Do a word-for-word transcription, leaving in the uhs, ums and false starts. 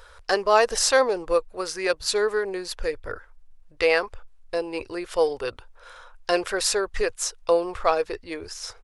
and by the sermon book was the Observer newspaper, damp and neatly folded, and for Sir Pitt's own private use.